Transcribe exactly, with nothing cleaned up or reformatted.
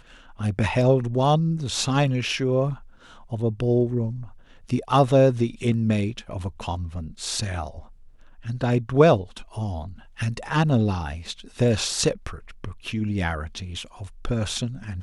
I beheld one the cynosure of a ballroom, the other the inmate of a convent cell, and I dwelt on and analysed their separate peculiarities of person and